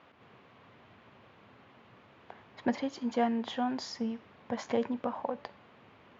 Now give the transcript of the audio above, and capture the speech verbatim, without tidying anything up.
смотреть индиана джонс и последний поход